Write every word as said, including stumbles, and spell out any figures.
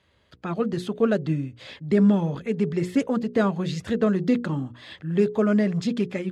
Parole de Sokola deux. Des morts et des blessés ont été enregistrés dans les deux camps. Le colonel Njike Kaï